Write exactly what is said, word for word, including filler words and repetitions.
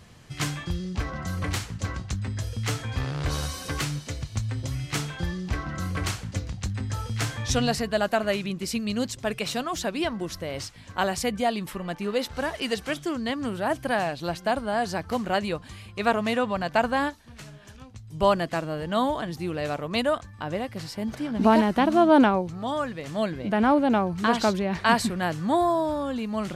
Són les set de la tarda i vint-i-cinc minuts, perquè això no ho sabien vostès. A les set hi ha l'informatiu vespre i després tornem nosaltres, les tardes, a Com Ràdio. Eva Romero, bona tarda. Bona tarda de nou, ens diu la Eva Romero. A veure, que se senti una mica... Bona tarda de nou. Molt bé, molt bé. De nou, de nou, dos cops ja. Ha sonat molt i molt